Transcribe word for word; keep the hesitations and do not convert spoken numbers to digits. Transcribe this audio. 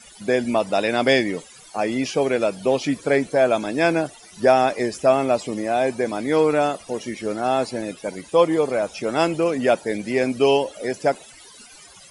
del Magdalena Medio. Ahí sobre las dos y treinta de la mañana ya estaban las unidades de maniobra posicionadas en el territorio, reaccionando y atendiendo este